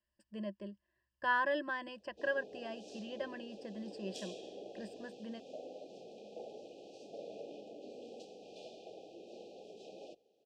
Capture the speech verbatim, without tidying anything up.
ദിനത്തിൽ കാറൽമാനെ ചക്രവർത്തിയായി കിരീടമണിയിച്ചതിനു ശേഷം ക്രിസ്മസ് ദിന